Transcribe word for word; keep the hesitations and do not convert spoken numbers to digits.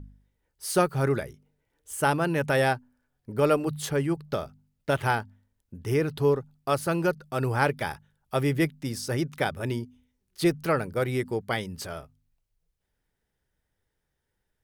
सकहरूलाई सामान्यतया गलमुच्छयुक्त तथा धेरथोर असङ्गत अनुहारका अभिव्यक्तिसहितका भनी चित्रण गरिएको पाइन्छ।